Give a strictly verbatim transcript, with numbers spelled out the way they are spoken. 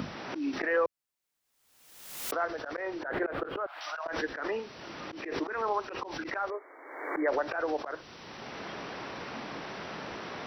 y creo darme tamén daquelas persoas que estiveron antes que a min e que estuveron en momentos complicados e aguantaron o partido.